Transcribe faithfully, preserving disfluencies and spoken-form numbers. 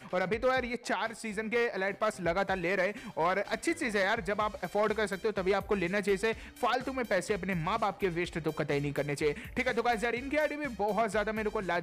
और अभी तो यार ये चार सीजन के एलाइट पास लगातार ले रहे, और अच्छी चीज है यार, जब आप अफोर्ड कर सकते हो तभी आपको लेना चाहिए। फालतू में पैसे अपने माँ बाप के वेस्ट तो कतई नहीं करने चाहिए। ठीक है, तो गाइस यार इनकी आईडी में बहुत ज्यादा मेरे को